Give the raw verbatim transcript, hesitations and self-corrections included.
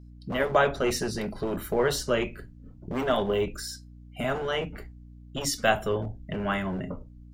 Nearby places include Forest Lake, Reno Lakes, Ham Lake, East Bethel, and Wyoming.